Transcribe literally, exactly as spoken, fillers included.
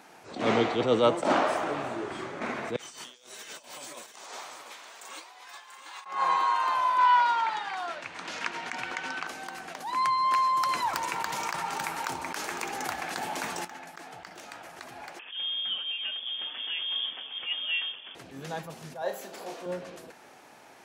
Einmal dritter Satz. Wir sind einfach die geilste Truppe.